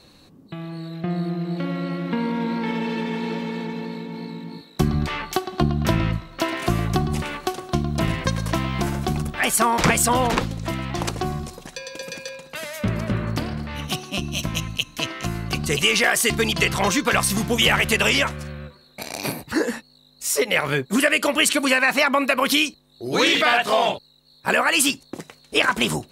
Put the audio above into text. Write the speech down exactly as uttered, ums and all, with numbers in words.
Pressons, pressons. C'est déjà assez pénible d'être en jupe, alors si vous pouviez arrêter de rire. C'est nerveux. Vous avez compris ce que vous avez à faire, bande d'abrutis? Oui, patron. Alors allez-y. Et rappelez-vous,